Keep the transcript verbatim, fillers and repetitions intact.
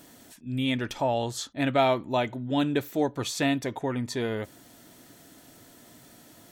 Neanderthals, and about like one to four percent according to